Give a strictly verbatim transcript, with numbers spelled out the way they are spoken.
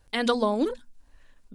And alone?